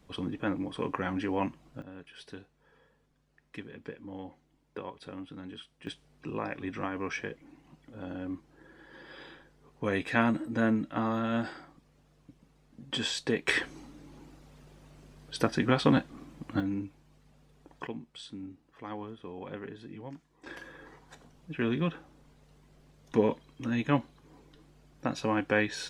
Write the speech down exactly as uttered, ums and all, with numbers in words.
or something, depending on what sort of ground you want, uh, just to give it a bit more dark tones, and then just, just lightly dry brush it um, where you can. Then uh, just stick static grass on it, and clumps and flowers or whatever it is that you want. It's really good. But there you go. That's how I base